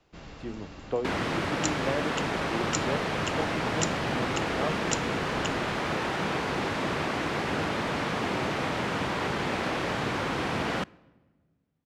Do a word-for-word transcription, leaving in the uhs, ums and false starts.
активно. Той